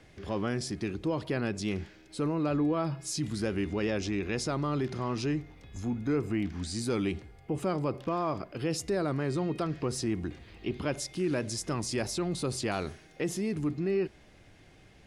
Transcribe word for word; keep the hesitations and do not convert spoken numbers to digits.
Provinces et territoires canadiens. Selon la loi, si vous avez voyagé récemment à l'étranger, vous devez vous isoler. Pour faire votre part, restez à la maison autant que possible et pratiquez la distanciation sociale. Essayez de vous tenir